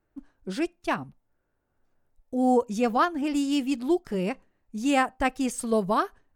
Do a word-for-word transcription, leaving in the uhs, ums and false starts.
життям. У Євангелії від Луки є такі слова